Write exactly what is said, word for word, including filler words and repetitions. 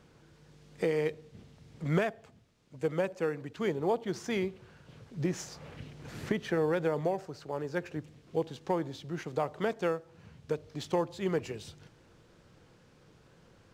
uh, map the matter in between. And what you see, this feature, rather amorphous one, is actually what is probably distribution of dark matter that distorts images.